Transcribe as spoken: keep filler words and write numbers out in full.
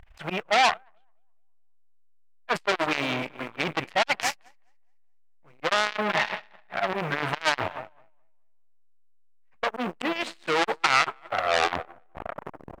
We ought. And so we, we read the text, we learn, and we move on. But we do so at our